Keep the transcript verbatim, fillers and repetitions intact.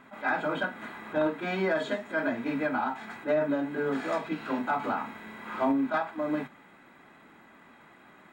cả sổ sách từ cái sách cái này kia cái nọ đem lên đưa cho office công tác làm công tác mới mới